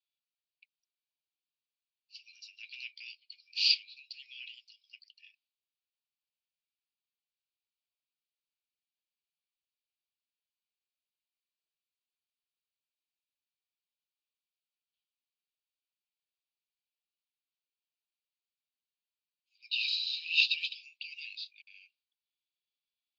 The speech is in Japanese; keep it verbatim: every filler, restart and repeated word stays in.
自炊してる人本当いないですね。